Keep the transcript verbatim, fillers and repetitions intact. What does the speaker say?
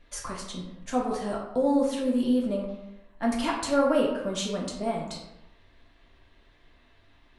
This question troubled her all through the evening and kept her awake when she went to bed.